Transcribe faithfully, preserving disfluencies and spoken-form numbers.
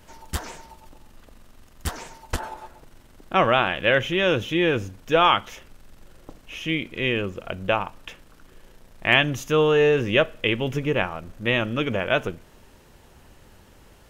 Alright, there she is. She is docked. She is docked. And still is, yep, able to get out. Man, look at that. That's a